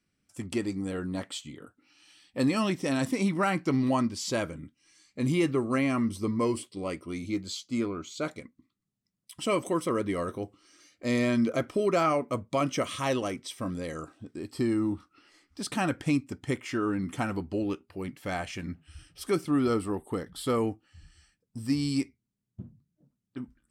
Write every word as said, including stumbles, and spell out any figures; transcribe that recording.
to getting there next year. And the only thing, I think he ranked them one to seven, and he had the Rams the most likely. He had the Steelers second. So, of course, I read the article, and I pulled out a bunch of highlights from there to just kind of paint the picture in kind of a bullet point fashion. Let's go through those real quick. So, the